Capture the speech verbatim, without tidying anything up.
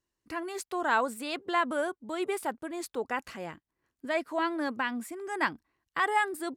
नोंथांनि स्ट'रआव जेब्लाबो बै बेसादफोरनि स्टकआ थाया, जायखौ आंनो बांसिन गोनां आरो आं जोबोद